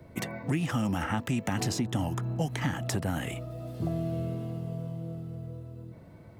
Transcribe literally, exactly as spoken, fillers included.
Rehome a happy Battersea dog or cat today.